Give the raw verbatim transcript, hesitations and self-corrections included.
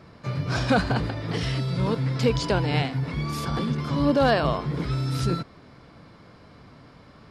乗ってきたね。最高だよ。す